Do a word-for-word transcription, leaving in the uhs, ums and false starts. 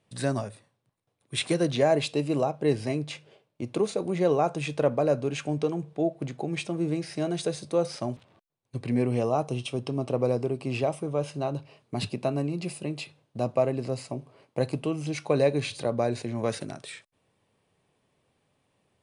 dezenove. O Esquerda Diária esteve lá presente e trouxe alguns relatos de trabalhadores contando um pouco de como estão vivenciando esta situação. No primeiro relato, a gente vai ter uma trabalhadora que já foi vacinada, mas que está na linha de frente da paralisação para que todos os colegas de trabalho sejam vacinados.